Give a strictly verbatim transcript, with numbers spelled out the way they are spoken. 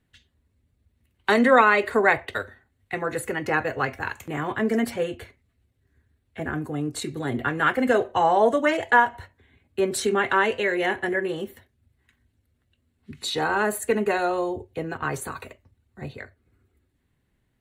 under eye corrector. And we're just gonna dab it like that. Now I'm gonna take and I'm going to blend. I'm not gonna go all the way up into my eye area underneath. I'm just gonna go in the eye socket right here.